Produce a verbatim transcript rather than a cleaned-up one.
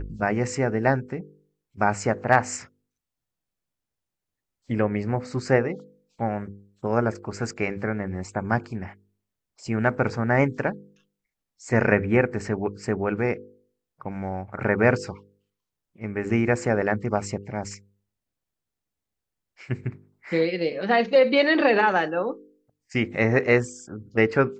vaya hacia adelante, va hacia atrás. Y lo mismo sucede con todas las cosas que entran en esta máquina. Si una persona entra, se revierte, se, se vuelve como reverso. En vez de ir hacia adelante, va hacia atrás. Chévere. O sea, es que es bien enredada, ¿no? Sí, es, es, de hecho,